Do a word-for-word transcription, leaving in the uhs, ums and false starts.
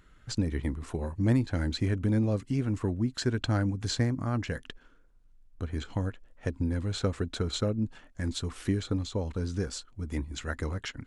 fascinated him before. Many times he had been in love even for weeks at a time with the same object, but his heart had never suffered so sudden and so fierce an assault as this within his recollection.